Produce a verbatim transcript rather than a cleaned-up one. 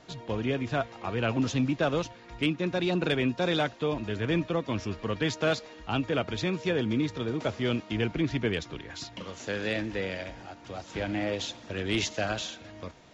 podría haber algunos invitados que intentarían reventar el acto desde dentro con sus protestas ante la presencia del ministro de Educación y del príncipe de Asturias. Proceden de actuaciones previstas por